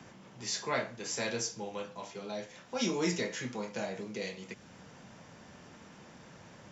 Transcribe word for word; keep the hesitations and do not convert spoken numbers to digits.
describe the saddest moment of your life why you always get three pointer I don't get anything